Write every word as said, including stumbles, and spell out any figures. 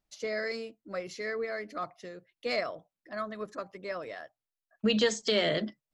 Sherry, wait, Sherry we already talked to. Gail, I don't think we've talked to Gail yet. We just did.